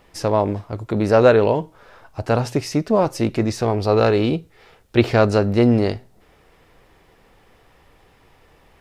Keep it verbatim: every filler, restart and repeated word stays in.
sa vám ako keby zadarilo. A teraz tých situácií, kedy sa vám zadarí, prichádza denne.